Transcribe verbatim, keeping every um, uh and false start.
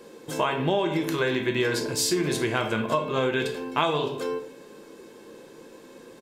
Find more ukulele videos as soon as we have them uploaded. I will